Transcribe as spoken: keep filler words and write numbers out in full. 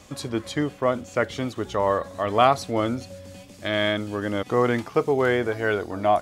To the two front sections, which are our last ones, and we're gonna go ahead and clip away the hair that we're not